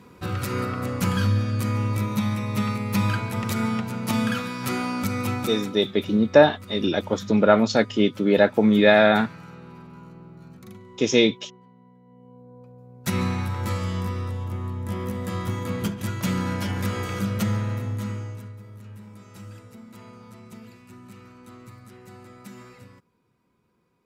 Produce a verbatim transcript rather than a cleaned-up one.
Desde pequeñita el, acostumbramos a que tuviera comida que se...